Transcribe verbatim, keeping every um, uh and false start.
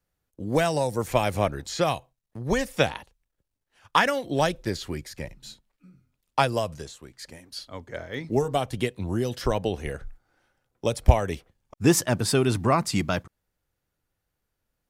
well over five hundred. So, with that, I don't like this week's games. I love this week's games. Okay. We're about to get in real trouble here. Let's party. This episode is brought to you by